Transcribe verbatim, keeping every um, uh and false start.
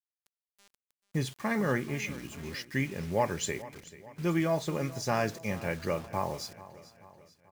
His primary issues were street and water safety, though he also emphasized anti-drug policy.